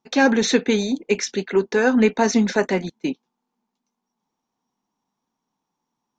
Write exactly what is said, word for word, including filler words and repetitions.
Qu'accable ce pays, explique l'auteur, n'est pas une fatalité.